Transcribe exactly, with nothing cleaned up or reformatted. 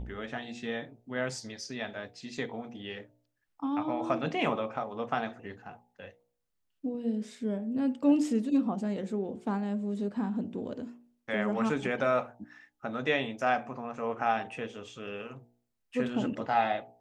比如像一些威尔史密斯演的《机械公敌》，哦，然后很多电影我都看，我都翻来覆去看。对，我也是。那宫崎骏好像也是我翻来覆去看很多的，就对，是哈我是觉得很多电影在不同的时候看，确实是不确实是同的。不太